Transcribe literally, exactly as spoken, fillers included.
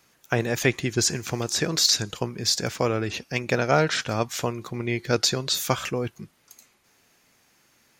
Ein effektives Informationszentrum ist erforderlich, ein Generalstab von Kommunikationsfachleuten.